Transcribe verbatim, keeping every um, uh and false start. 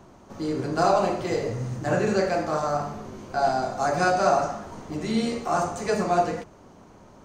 ಈ ವೃಂದಾವನಕ್ಕೆ ನಡೆದಿರತಕ್ಕಂತಹ ಆಘಾತ ಇಡೀ ಆಸ್ತಿಕ ಸಮಾಜಕ್ಕೆ